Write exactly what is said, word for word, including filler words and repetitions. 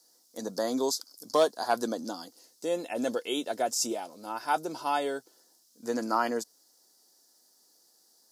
in the Bengals, but I have them at nine. Then at number eight, I got Seattle. Now I have them higher than the Niners.